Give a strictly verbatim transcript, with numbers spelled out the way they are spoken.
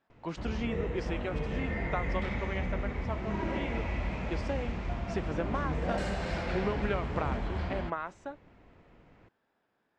Com o estrugido, eu sei que é o estrugido, metade dos homens que comem esta merda não sabem o estrugido. Eu sei, sei fazer massa. O meu melhor prato é massa